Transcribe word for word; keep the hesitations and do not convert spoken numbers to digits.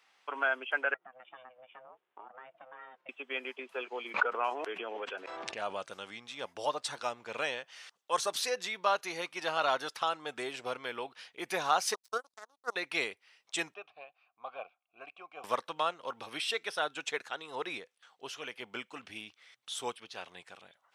और मैं mission director PCB NDT cell को लीड कर रहा हूँ रेडियो को बचाने। क्या बात है नवीन जी, आप बहुत अच्छा काम कर रहे हैं। और सबसे अजीब बात यह है कि जहाँ राजस्थान में देश भर में लोग इतिहास से लेके चिंतित हैं, मगर लड़कियों के वर्तमान और भविष्य के साथ जो छेड़खानी हो रही है उसको लेके बिल्कुल भी सोच विचार नहीं कर रहे हैं।